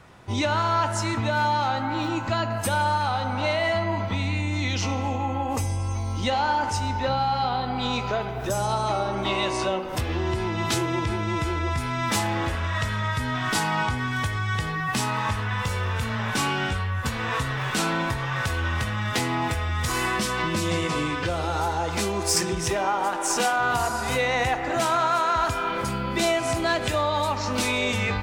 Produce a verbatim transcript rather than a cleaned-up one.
Я тебя никогда не увижу, я тебя никогда не забуду. Не мигают, слезятся от ветра безнадежные